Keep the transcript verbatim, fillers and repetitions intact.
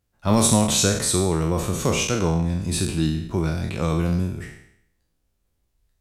Han var snart sex år och var för första gången i sitt liv på väg över en mur.